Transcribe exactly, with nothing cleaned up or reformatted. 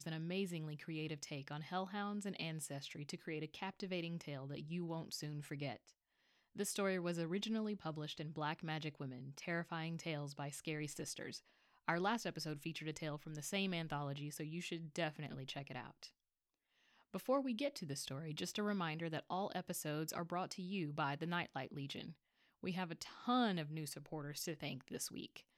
an amazingly creative take on hellhounds and ancestry to create a captivating tale that you won't soon forget. This story was originally published in Black Magic Women, Terrifying Tales by Scary Sisters. Our last episode featured a tale from the same anthology, so you should definitely check it out. Before we get to the story, just a reminder that all episodes are brought to you by the Nightlight Legion. We have a ton of new supporters to thank this week.